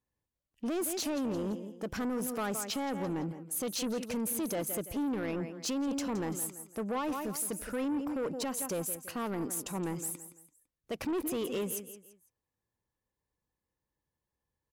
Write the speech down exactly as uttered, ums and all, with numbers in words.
Liz Cheney, the panel's vice-chairwoman, said she would consider subpoenaing Ginni Thomas, the wife of Supreme Court Justice Clarence Thomas. The committee is